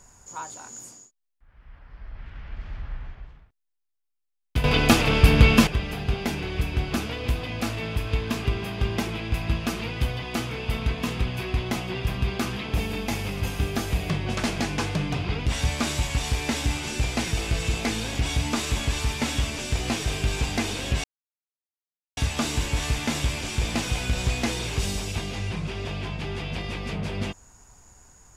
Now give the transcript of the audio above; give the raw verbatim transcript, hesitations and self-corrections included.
project.